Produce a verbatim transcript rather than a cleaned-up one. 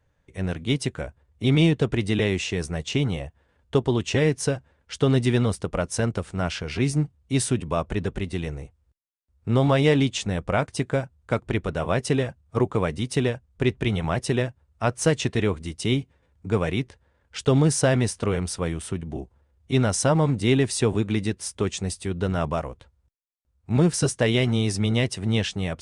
энергетика имеют определяющее значение, то получается, что на девяносто процентов наша жизнь и судьба предопределены. Но моя личная практика, как преподавателя, руководителя, предпринимателя, отца четырех детей, говорит, что мы сами строим свою судьбу, и на самом деле все выглядит с точностью да наоборот. Мы в состоянии изменять внешние обстоятельства,